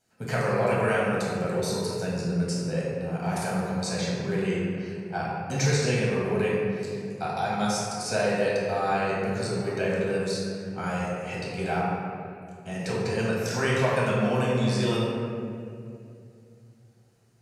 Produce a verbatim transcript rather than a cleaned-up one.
We cover a lot of ground. We talk about all sorts of things in the midst of that. And I, I found the conversation really uh, interesting and rewarding. Uh, I must say that I, because of where David lives, I had to get up and talk to him at three o'clock in the morning, New Zealand